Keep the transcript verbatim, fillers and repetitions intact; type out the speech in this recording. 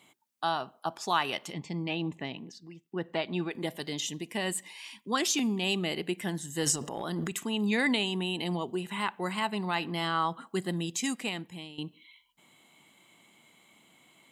uh, apply it and to name things with, with that new written definition, because once you name it, it becomes visible. And between your naming and what we've ha- we're having right now with the Me Too campaign,